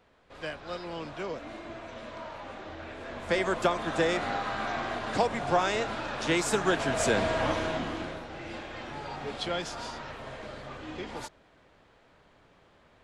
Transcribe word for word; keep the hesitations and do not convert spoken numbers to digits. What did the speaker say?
that, let alone do it. Favorite dunker, Dave? Kobe Bryant, Jason Richardson. Good choices. People